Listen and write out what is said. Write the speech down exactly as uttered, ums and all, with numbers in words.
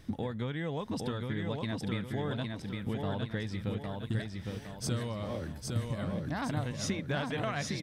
Or go to your local store if you're lucky enough to be in Florida with all the crazy folk. All the crazy folk. So, uh, so, uh, no, no. See, they don't actually.